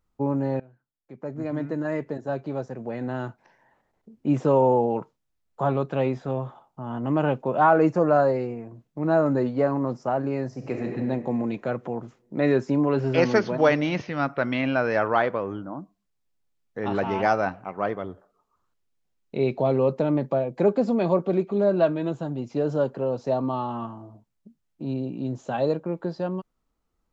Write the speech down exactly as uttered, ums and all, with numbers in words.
Gunner, que prácticamente Ujú. nadie pensaba que iba a ser buena. Hizo, ¿cuál otra hizo? Ah, no me recuerdo. Ah, le hizo la de una donde ya unos aliens y que se intentan comunicar por medio de símbolos, esa es Esa muy es buena. buenísima también, la de Arrival, ¿no? Eh, La Ajá. llegada, Arrival. Eh, ¿cuál otra me parece? Creo que su mejor película es la menos ambiciosa, creo, se llama I- Insider, creo que se llama.